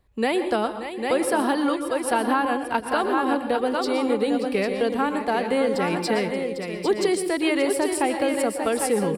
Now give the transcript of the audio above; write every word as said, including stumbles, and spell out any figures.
नहि तँ ओहिसँ हल्लुक, साधारण आ कम महग डबल चेन रिंगकेँ प्रधानता देल जाइत छै, उच्च स्तरीय रेसक साइकिल सभ पर सेहो।